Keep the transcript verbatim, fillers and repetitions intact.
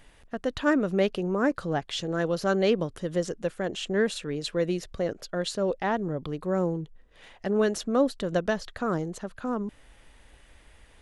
At the time of making my collection, I was unable to visit the French nurseries where these plants are so admirably grown, and whence most of the best kinds have come.